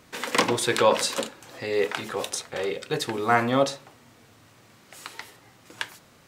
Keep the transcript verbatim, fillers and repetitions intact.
I've also got here, you've got a little lanyard